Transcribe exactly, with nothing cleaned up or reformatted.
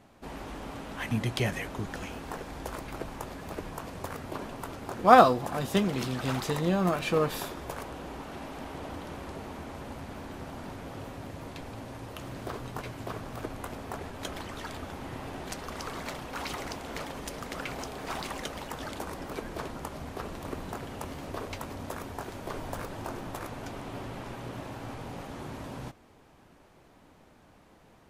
I need to get there quickly. Well, I think we can continue. I'm not sure if...